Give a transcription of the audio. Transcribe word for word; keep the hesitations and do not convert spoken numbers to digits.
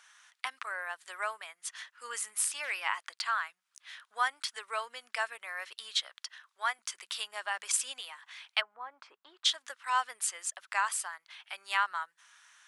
emperor of the Romans, who was in Syria at the time, one to the Roman governor of Egypt, one to the king of Abyssinia, and one to each of the provinces of Gassan and Yamam.